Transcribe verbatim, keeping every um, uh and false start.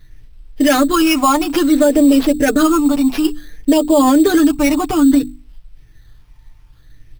రాబోయే వాణిజ్య వివాదం వేసే ప్రభావం గురించి నాకు ఆందోళన పెరుగుతోంది.